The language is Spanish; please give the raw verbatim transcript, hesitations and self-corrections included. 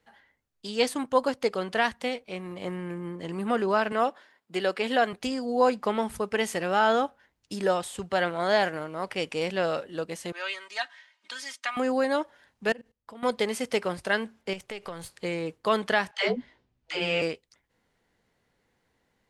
Y es un poco este contraste en, en el mismo lugar, ¿no? De lo que es lo antiguo y cómo fue preservado y lo supermoderno, ¿no? Que, que es lo, lo que se ve hoy en día. Entonces está muy bueno ver cómo tenés este, constran- este cons- eh, contraste de